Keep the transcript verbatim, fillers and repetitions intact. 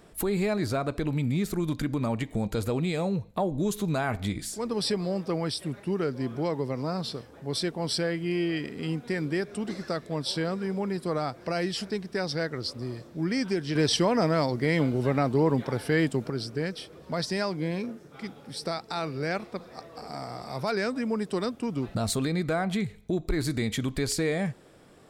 foi realizada pelo ministro do Tribunal de Contas da União, Augusto Nardes. Quando você monta uma estrutura de boa governança, você consegue entender tudo que está acontecendo e monitorar. Para isso tem que ter as regras. De... O líder direciona, né, alguém, um governador, um prefeito, um presidente, mas tem alguém que está alerta, avaliando e monitorando tudo. Na solenidade, o presidente do T C E